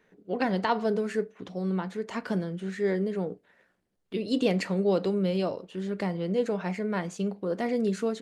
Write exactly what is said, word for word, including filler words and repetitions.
我感觉大部分都是普通的嘛，就是他可能就是那种就一点成果都没有，就是感觉那种还是蛮辛苦的。但是你说就